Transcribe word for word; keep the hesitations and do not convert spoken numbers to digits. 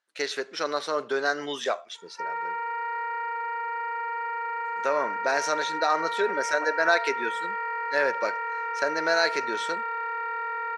keşfetmiş. Ondan sonra dönen muz yapmış mesela böyle. Tamam, ben sana şimdi anlatıyorum ya, sen de merak ediyorsun. Evet bak, sen de merak ediyorsun.